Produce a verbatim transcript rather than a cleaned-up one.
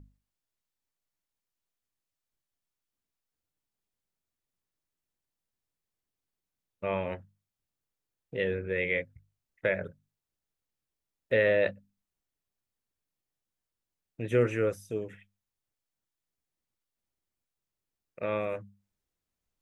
اه، يا مزاجك فعلا. آه جورج وسوف. اه